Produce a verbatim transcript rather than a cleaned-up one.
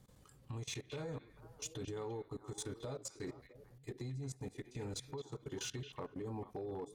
Мы считаем, что диалог и консультации — это единственный эффективный способ решить проблему полуострова.